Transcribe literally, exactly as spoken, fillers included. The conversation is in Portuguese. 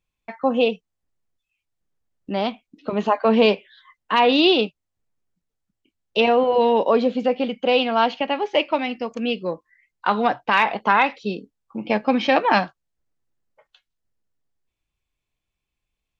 a correr, né? Começar a correr. Aí, eu hoje eu fiz aquele treino lá, acho que até você comentou comigo. Alguma tar, Tark? Como que é? Como chama?